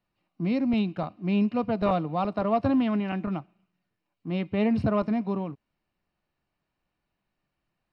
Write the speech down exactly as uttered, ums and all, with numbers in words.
మీరు మీ ఇంకా మీ ఇంట్లో పెద్దవాళ్ళు, వాళ్ళ తర్వాతనే మేము నేను అంటున్నా, మీ పేరెంట్స్ తర్వాతనే గురువులు.